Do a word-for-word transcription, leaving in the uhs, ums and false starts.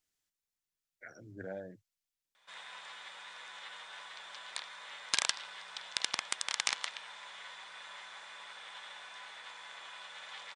Eh, direi.